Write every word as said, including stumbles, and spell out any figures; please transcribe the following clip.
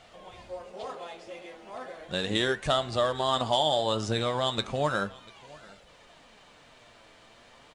And here comes Armand Hall as they go around the corner.